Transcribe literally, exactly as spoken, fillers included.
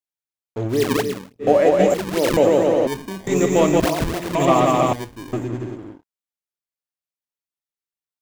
O N X Pro Singapore